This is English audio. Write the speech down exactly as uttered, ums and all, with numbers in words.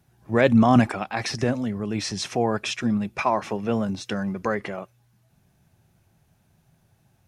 Red Monica accidentally releases four extremely powerful villains during the breakout.